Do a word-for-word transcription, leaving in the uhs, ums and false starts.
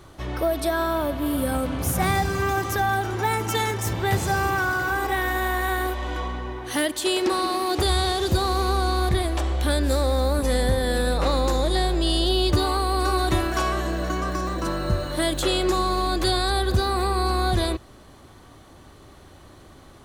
کجا بیام سر و تربتت بذارم؟ هر کی مادر داره پناه عالمی داره، هر کی